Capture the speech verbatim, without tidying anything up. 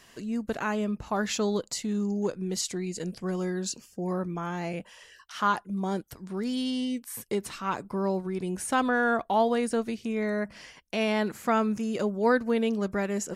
you, but I am partial to mysteries and thrillers for my hot month reads. It's hot girl reading summer always over here. And from the award-winning librettist of